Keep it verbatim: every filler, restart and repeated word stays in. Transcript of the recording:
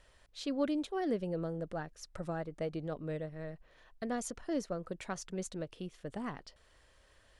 She would enjoy living among the blacks, provided they did not murder her, and I suppose one could trust Mister Macheath for that.